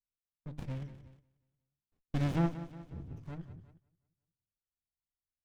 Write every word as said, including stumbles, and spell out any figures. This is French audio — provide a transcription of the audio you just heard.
Ok. Et les autres? Ouais.